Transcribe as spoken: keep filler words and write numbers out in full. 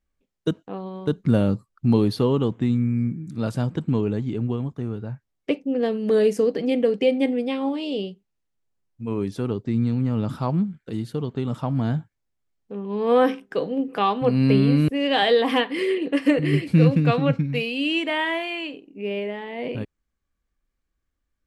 Tích Ờ, tích là mười số đầu tiên là sao? Tích mười là gì em quên mất tiêu rồi ta. tích là mười số tự nhiên đầu tiên nhân với nhau ấy. Mười số đầu tiên nhân với nhau là không, tại vì số đầu tiên là không mà. Ôi, cũng có một tí Ừm. sự gọi là cũng có một tí đấy, ghê đấy.